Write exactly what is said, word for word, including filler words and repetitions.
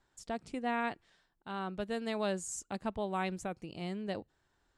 stuck to that. Um, but then there was a couple limes at the end that